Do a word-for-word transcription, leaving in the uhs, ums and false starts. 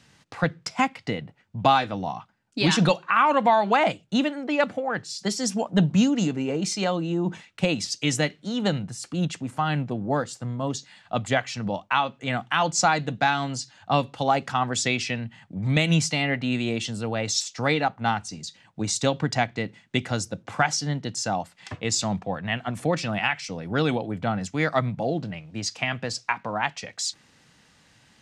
protected by the law. Yeah. We should go out of our way, even the abhorrence. This is what the beauty of the A C L U case is, that even the speech we find the worst, the most objectionable, out you know outside the bounds of polite conversation, many standard deviations away, straight up Nazis, we still protect it because the precedent itself is so important. And unfortunately, actually, really what we've done is we are emboldening these campus apparatchiks